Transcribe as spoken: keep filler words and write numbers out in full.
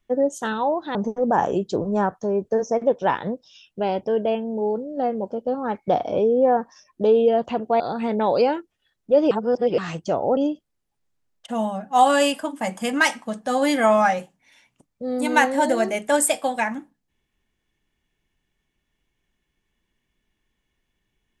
thứ sáu hay thứ bảy chủ nhật thì tôi sẽ được rảnh, và tôi đang muốn lên một cái kế hoạch để ờ, đi ờ, tham quan ở Hà Nội á. Giới thiệu với tôi vài chỗ đi. Trời ơi, không phải thế mạnh của tôi rồi. Nhưng mà thôi được rồi, Ừm, để tôi sẽ cố gắng.